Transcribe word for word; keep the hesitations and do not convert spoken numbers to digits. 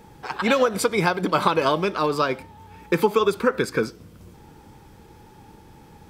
You know, when something happened to my Honda Element, I was like, it fulfilled its purpose, because